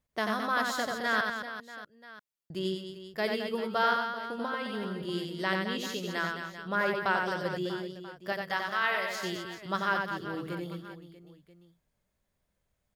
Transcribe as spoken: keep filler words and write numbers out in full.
ꯇꯍꯃꯥꯁꯞꯅ ꯗꯤ ꯀꯔꯤꯒꯨꯝꯕ ꯍꯨꯃꯥꯌꯨꯟꯒꯤ ꯂꯥꯟꯃꯤꯁꯤꯡꯅ ꯃꯥꯏ ꯄꯥꯛꯂꯕꯗꯤ ꯀꯟꯗꯍꯥꯔ ꯑꯁꯤ ꯃꯍꯥꯛꯀꯤ ꯑꯣꯏꯒꯅꯤ꯫